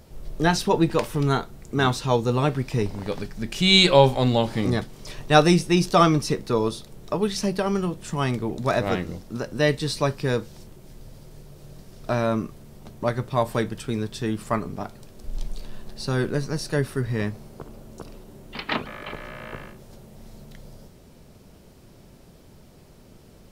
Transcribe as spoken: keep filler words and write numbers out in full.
That's what we got from that mouse hole, the library key. We got the, the key of unlocking. Yeah. Now these these diamond tip doors, oh, would you say diamond or triangle, whatever? Triangle. They're just like a um, like a pathway between the two, front and back. So let's let's go through here.